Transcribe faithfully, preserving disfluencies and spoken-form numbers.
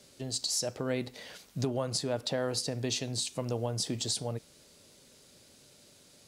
to separate the ones who have terrorist ambitions from the ones who just want to